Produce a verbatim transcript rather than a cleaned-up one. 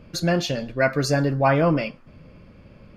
mentioned represented Wyoming.